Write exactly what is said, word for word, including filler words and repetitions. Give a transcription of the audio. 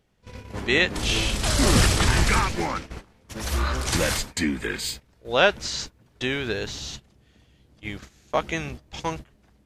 Bitch. Got one. Let's do this. Let's do this. You fucking punk